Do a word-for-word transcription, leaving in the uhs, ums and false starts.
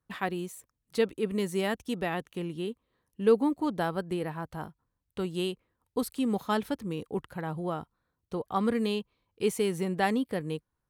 حریص جب ابن زیاد کی بیعت کے لیے لوگوں کو دعوت دے رہا تھا تو یہ اس کی مخالفت میں اٹھ کھڑا ہوا تو عمرو نے اسے زندانی کرنے